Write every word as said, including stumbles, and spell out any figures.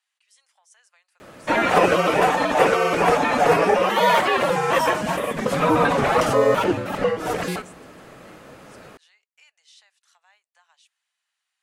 Cuisine française va une fois de plus. Et des chefs travaillent d'arrache-pied.